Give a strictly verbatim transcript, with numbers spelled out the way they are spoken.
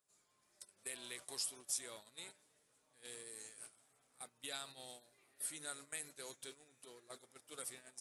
delle costruzioni, eh, abbiamo finalmente ottenuto la copertura finanziaria